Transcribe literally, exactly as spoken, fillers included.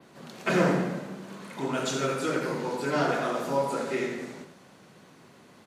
con un'accelerazione proporzionale alla forza che